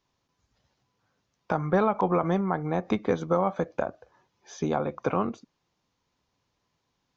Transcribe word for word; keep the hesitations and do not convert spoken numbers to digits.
També l'acoblament magnètic es veu afectat, si electrons